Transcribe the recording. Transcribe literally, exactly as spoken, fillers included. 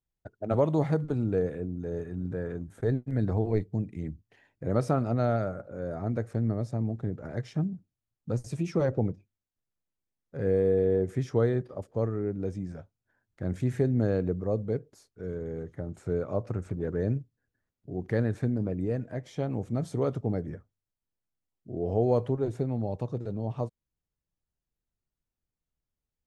انا برضو احب ال ال ال الفيلم اللي هو يكون ايه، يعني مثلا انا آه، عندك فيلم مثلا ممكن يبقى اكشن بس فيه شويه كوميدي، آه، فيه شويه افكار لذيذه. كان في فيلم لبراد بيت، آه، كان في قطر في اليابان، وكان الفيلم مليان اكشن وفي نفس الوقت كوميديا، وهو طول الفيلم معتقد ان هو حظ